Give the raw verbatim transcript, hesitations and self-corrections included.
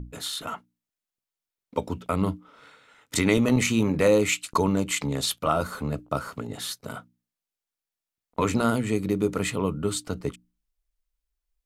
Esa. Pokud ano, přinejmenším déšť konečně spláchne pach města. Možná, že kdyby pršelo dostatečně